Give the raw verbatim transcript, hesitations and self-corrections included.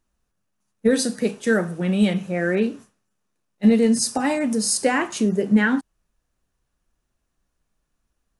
Here's a picture of Winnie and Harry, and it inspired the statue that now